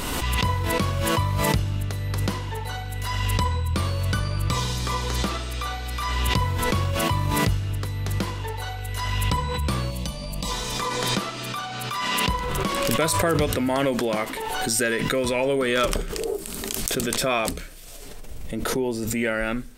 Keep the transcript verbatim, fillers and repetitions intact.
The best part about the monoblock is that it goes all the way up to the top and cools the V R M.